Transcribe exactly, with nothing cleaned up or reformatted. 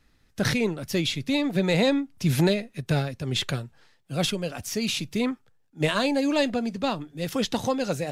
תכין עצי שיטים, ומהם תבנה את, ה, את המשכן. רש"י אומר, עצי שיטים, מאין היו להם במדבר? מאיפה יש את החומר הזה?